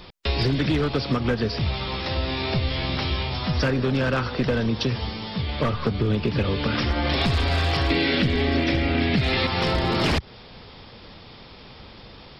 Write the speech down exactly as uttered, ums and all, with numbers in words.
जिंदगी हो तो स्मगलर जैसी, सारी दुनिया राख की तरह नीचे और खुद धुएं की तरह ऊपर।